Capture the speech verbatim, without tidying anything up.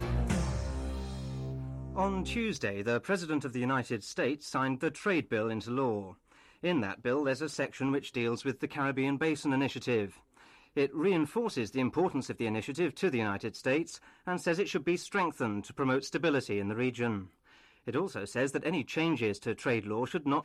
On Tuesday, the President of the United States signed the trade bill into law. In that bill, there's a section which deals with the Caribbean Basin Initiative. It reinforces the importance of the initiative to the United States and says it should be strengthened to promote stability in the region. It also says that any changes to trade law should not